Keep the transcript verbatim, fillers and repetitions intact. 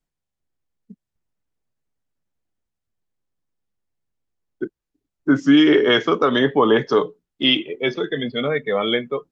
Sí, eso también es molesto. Y eso de que mencionas de que van lento,